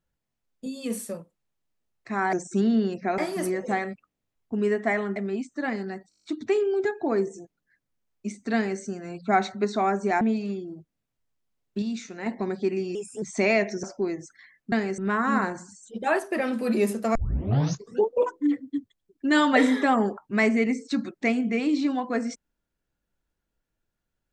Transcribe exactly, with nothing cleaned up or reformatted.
Isso. Cara, assim, aquela É isso. comida, tai... comida tailandesa é meio estranha, né? Tipo, tem muita coisa estranha, assim, né? Que eu acho que o pessoal asiático come bicho, né? Come aquele insetos, as coisas. Estranhas. Mas. Eu tava esperando por isso. Eu tava. Não, mas então, mas eles, tipo, tem desde uma coisa